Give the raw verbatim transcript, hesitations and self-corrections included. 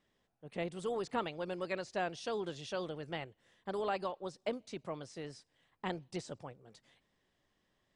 Okay, it was always coming. Women were going to stand shoulder to shoulder with men. And all I got was empty promises and disappointment.